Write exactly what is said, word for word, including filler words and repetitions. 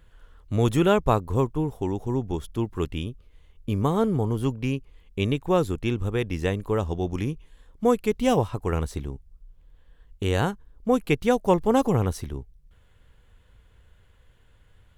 Modular পাকঘৰটোৰ সৰু সৰু বস্তুৰ প্ৰতি ইমান মনোযোগ দি এনেকুৱা জটিলভাৱে ডিজাইন কৰা হ'ব বুলি মই কেতিয়াও আশা কৰা নাছিলো। এয়া মই কেতিয়াও কল্পনা কৰা নাছিলো।